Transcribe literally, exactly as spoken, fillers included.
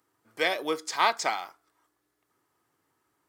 bet with Tata.